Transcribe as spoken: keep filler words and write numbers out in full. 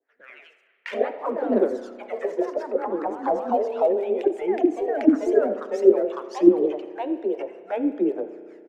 Maybe, maybe, maybe.